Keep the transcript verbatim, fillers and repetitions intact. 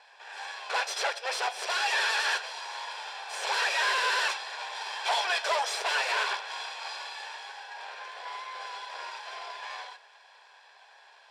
God's church must have fire! Fire! Holy Ghost fire!